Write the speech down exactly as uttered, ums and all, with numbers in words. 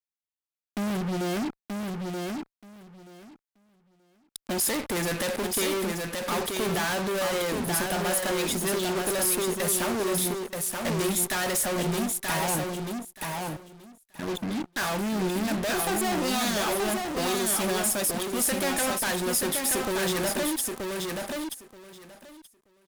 Com certeza, até porque autocuidado é, você está basicamente zelando pela sua saúde, é bem-estar, é saúde mental, saúde mental, saúde mental, menina, bora fazer alguma coisa assim em relação a isso. Você tem aquela página sobre psicologia, dá pra gente psicologia, dá pra gente psicologia, dá pra gente